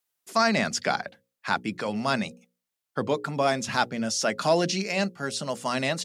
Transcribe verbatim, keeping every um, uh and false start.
Finance Guide, Happy Go Money. Her book combines happiness psychology and personal finance